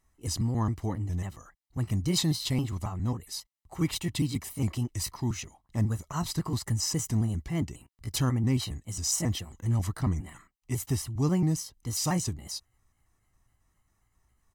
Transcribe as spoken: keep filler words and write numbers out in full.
is more important than ever. When conditions change without notice, quick strategic thinking is crucial, and with obstacles consistently impending, determination is essential in overcoming them. It's this willingness, decisiveness,